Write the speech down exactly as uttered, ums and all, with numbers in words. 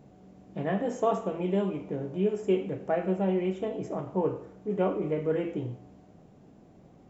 another source familiar with the deal said the privatisation is on hold without elaborating